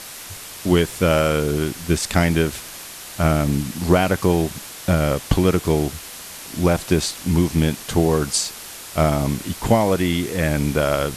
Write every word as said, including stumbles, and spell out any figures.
with uh, this kind of um, radical uh, political leftist movement towards um, equality and uh,